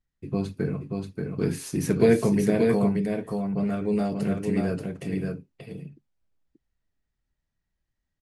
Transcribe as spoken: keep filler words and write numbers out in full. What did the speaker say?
pero, pero pues si se puede pues si se combinar puede con, combinar con, con alguna con otra alguna actividad, otra actividad. eh, eh,